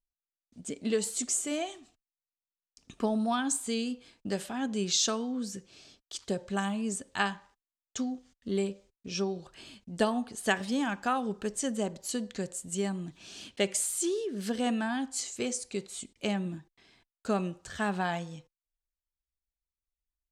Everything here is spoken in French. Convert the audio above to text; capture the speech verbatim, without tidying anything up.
le succès, pour moi, c'est de faire des choses qui te plaisent à tous les jours. Donc, ça revient encore aux petites habitudes quotidiennes. Fait que si vraiment tu fais ce que tu aimes, comme travail,